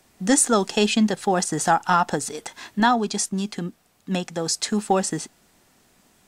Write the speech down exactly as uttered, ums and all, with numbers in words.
This location, the forces are opposite. Now we just need to make those two forces